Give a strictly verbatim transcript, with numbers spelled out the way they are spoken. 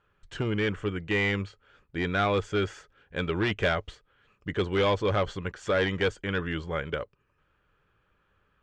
tune in for the games, the analysis, and the recaps, because we also have some exciting guest interviews lined up.